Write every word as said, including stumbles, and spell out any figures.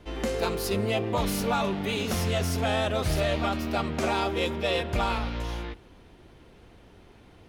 Kam si mě poslal písně své rozsévat, tam právě kde je pláč.